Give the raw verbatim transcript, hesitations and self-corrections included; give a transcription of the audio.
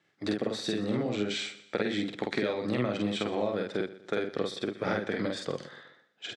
kde proste nemôžeš prežiť, pokiaľ nemáš niečo v hlave. To je, to je proste high-tech mesto. Že